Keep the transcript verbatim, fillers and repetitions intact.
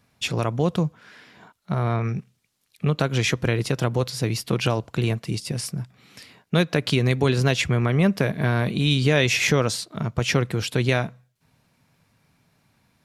начал работу. Ну, также еще приоритет работы зависит от жалоб клиента, естественно. Но это такие наиболее значимые моменты. И я еще раз подчеркиваю, что я